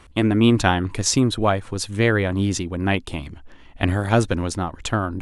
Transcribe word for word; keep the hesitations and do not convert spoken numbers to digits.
In the meantime, Kasim's wife was very uneasy when night came, and her husband was not returned.